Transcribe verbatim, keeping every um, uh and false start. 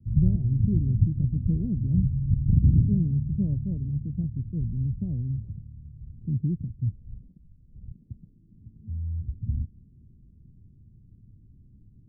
van till att titta på fåglar genom att förklara för dem att det faktiskt är dinosaurier som tittar på.